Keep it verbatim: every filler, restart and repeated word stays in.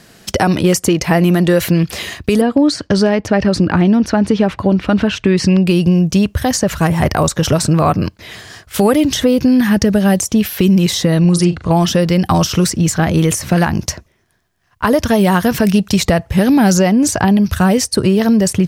am E S C teilnehmen dürfen. Belarus sei zweitausendeinundzwanzig aufgrund von Verstößen gegen die Pressefreiheit ausgeschlossen worden. Vor den Schweden hatte bereits die finnische Musikbranche den Ausschluss Israels verlangt. Alle drei Jahre vergibt die Stadt Pirmasens einen Preis zu Ehren des